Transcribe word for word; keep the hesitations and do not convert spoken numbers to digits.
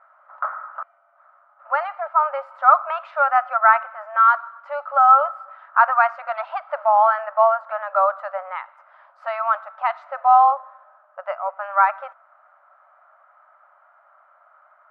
When you perform this stroke, make sure that your racket is not too close, otherwise you're going to hit the ball and the ball is going to go to the net. So you want to catch the ball with the open racket.